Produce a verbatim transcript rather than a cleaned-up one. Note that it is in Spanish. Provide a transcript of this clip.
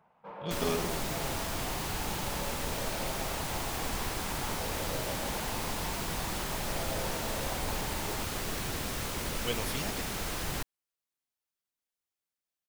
Bueno, fíjate.